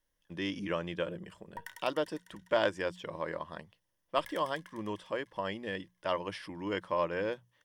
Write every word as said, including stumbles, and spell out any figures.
ایرانی داره میخونه. البته تو بعضی از جاهای آهنگ. وقتی آهنگ رو نوت‌های پایینه، در واقع شروع کاره،